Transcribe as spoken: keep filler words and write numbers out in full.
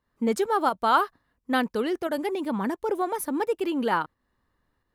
நிஜமாவாப்பா? நான் தொழில் தொடங்க நீங்க மனப்பூர்வமா சம்மதிக்கிறீங்களா?